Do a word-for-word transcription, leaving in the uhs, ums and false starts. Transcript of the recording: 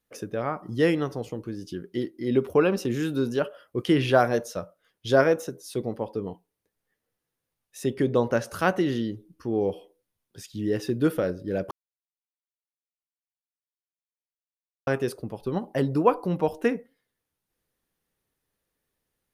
et cetera, il y a une intention positive et et le problème, c'est juste de se dire: «OK, j'arrête ça, j'arrête cette ce comportement». C'est que dans ta stratégie pour parce qu'il y a ces deux phases, il y a la arrêter ce comportement, elle doit comporter